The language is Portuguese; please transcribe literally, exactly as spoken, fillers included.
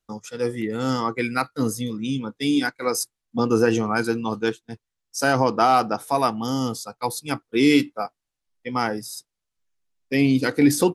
o Xande Avião, aquele Natanzinho Lima, tem aquelas bandas regionais ali do Nordeste, né? Saia Rodada, Fala Mansa, Calcinha Preta, tem mais? Tem aquele Sou